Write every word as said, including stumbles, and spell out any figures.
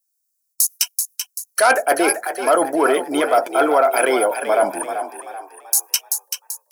Kad adek mar obuore nie bath alwora ariyo mar Rambura.